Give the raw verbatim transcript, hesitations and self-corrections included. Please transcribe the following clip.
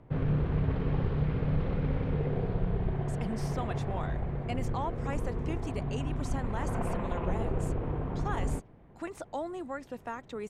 And so much more. And is all priced at fifty to eighty percent less than similar brands. Plus, Quince only works with factories